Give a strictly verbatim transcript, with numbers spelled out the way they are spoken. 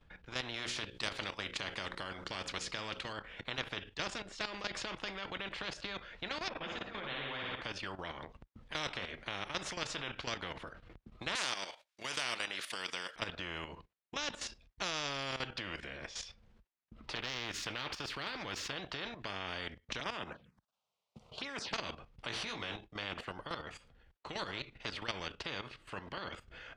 then you should definitely check out Garden Plots with Skeletor. And if it doesn't sound like something that would interest you, you know what? Listen to it anyway, because you're wrong. Okay, uh, unsolicited plug over. Now, without any further ado, let's, uh, do this. Today's synopsis rhyme was sent in by John. Here's Hub, a human man from Earth. Corey, his relative from birth.